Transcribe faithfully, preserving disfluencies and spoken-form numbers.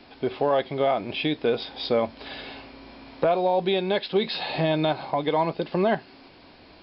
before I can go out and shoot this. So that'll all be in next week's, and uh, I'll get on with it from there.